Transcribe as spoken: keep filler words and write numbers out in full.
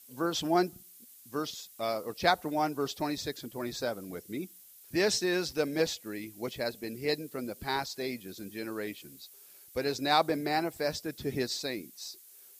verse one, verse uh, or chapter one, verse twenty-six and twenty-seven with me. This is the mystery which has been hidden from the past ages and generations, but has now been manifested to his saints.